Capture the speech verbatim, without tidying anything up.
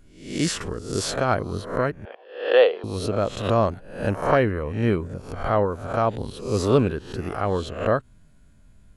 Eastward, the sky was brightening. Day was about to dawn, and Kwairyō knew that the power of the goblins was limited to the hours of darkness.